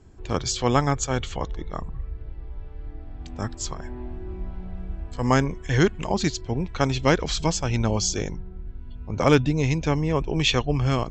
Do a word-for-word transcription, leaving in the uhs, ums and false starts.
Tat ist vor langer Zeit fortgegangen. Tag zwei. Von meinem erhöhten Aussichtspunkt kann ich weit aufs Wasser hinaussehen und alle Dinge hinter mir und um mich herum hören.